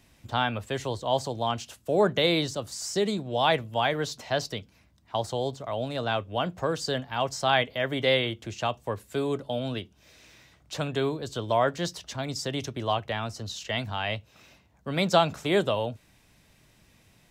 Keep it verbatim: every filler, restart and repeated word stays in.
Meantime, officials also launched four days of citywide virus testing. Households are only allowed one person outside every day to shop for food only. Chengdu is the largest Chinese city to be locked down since Shanghai. Remains unclear, though,